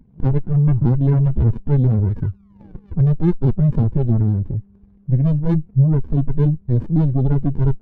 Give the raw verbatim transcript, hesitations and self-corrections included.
કાર્યક્રમમાં ભાગ લેવા માટે ઓસ્ટ્રેલિયા આવે છે અને તે આપણી સાથે જોડાયા છે. જિગ્નેશભાઈ, હું અક્ષય પટેલ, એસબીએસ ગુજરાતી તરફ